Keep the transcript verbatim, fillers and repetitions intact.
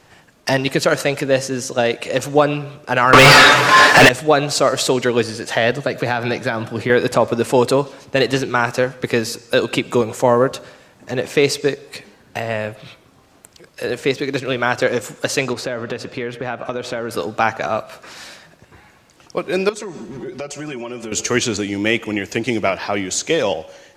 And you can sort of think of this as like if one, an army, and if one sort of soldier loses its head, like we have an example here at the top of the photo, then it doesn't matter because it'll keep going forward. And at Facebook, uh, at Facebook it doesn't really matter if a single server disappears. We have other servers that will back it up. Well, and those are, that's really one of those choices that you make when you're thinking about how you scale,